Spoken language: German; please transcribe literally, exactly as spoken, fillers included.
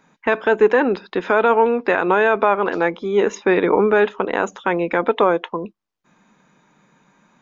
Herr Präsident! Die Förderung der erneuerbaren Energie ist für die Umwelt von erstrangiger Bedeutung.